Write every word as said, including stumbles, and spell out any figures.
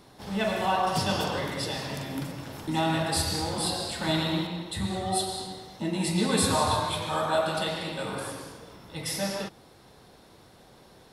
We have a lot to celebrate this afternoon. We now have the skills, training, tools, and these newest officers are about to take the oath. Accept